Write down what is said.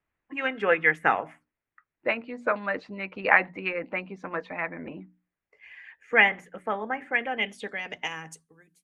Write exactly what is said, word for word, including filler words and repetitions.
you enjoyed yourself. Thank you so much, Nikki. I did. Thank you so much for having me. Friends, follow my friend on Instagram at Routine.